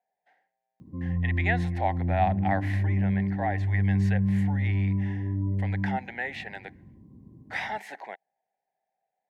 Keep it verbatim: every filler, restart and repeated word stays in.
And he begins to talk about our freedom in Christ. We have been set free from the condemnation and the consequence